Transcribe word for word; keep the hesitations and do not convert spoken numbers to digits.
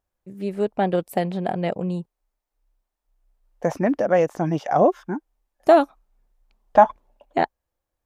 wie wird man Dozentin an der Uni? Das nimmt aber jetzt noch nicht auf, ne? Doch. Doch. Ja.